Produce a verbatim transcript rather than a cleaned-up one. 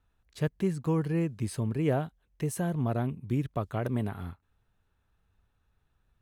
ᱪᱷᱚᱛᱛᱤᱥᱜᱚᱲ ᱨᱮ ᱫᱤᱥᱚᱢ ᱨᱮᱭᱟᱜ ᱛᱮᱥᱟᱨ ᱢᱟᱨᱟᱝ ᱵᱤᱨᱯᱟᱠᱟᱲ ᱢᱮᱱᱟᱜᱼᱟ ᱾